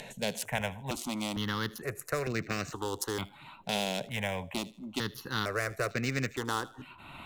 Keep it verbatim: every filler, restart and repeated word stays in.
that's kind of listening in, you know, it's it's totally possible to, uh, you know, get get uh, ramped up. And even if you're not